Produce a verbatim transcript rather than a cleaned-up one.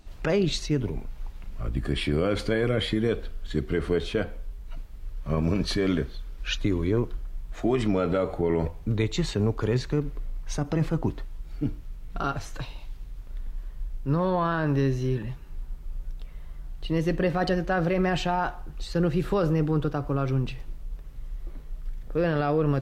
Pe aici ție drumul. Adică și ăsta era șiret, se prefăcea. Am înțeles. Știu eu. Fugi, mă, de acolo. De ce să nu crezi că s-a prefăcut? Asta-i. nouă ani de zile. Cine se preface atâta vreme așa, să nu fi fost nebun, tot acolo ajunge. Până la urmă